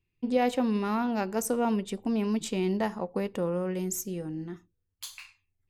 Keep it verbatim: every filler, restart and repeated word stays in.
gyakyo mu mawanga agasoba mu kikumi mu kyenda okwetooloola ensi yonna.